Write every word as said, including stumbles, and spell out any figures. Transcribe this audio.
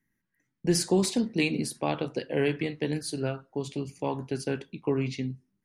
This coastal plain is part of the Arabian Peninsula Coastal Fog Desert ecoregion.